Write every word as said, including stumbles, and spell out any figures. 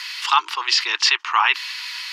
frem for vi skal til Pride.